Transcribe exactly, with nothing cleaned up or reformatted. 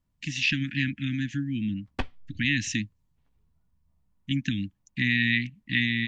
que se chama I'm Every Woman. Tu conhece? Então, é, é,